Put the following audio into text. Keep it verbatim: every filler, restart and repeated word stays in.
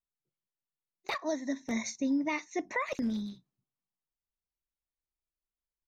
That was the first thing that surprised me.